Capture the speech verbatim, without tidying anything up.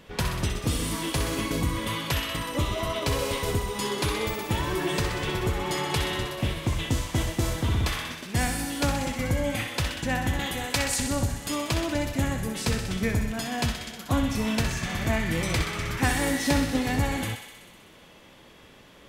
언제나 사랑해 한참 동안